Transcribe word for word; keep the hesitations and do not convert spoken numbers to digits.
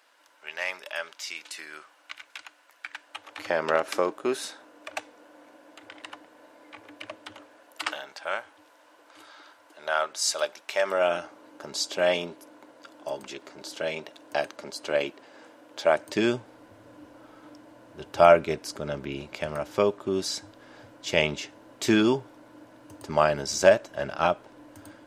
Rename the M T to camera focus. Enter. And now select the camera, constraint, object constraint, add constraint, track to. The target's gonna be camera focus. Change two to minus Z and up.